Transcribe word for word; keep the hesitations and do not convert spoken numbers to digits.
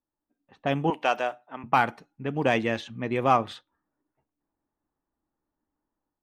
Està envoltada en part de muralles medievals.